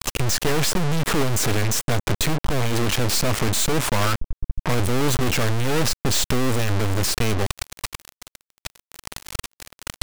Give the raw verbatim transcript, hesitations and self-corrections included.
It can scarcely be coincidence that the two ponies which have suffered so far are those which are nearest the stove end of the stable.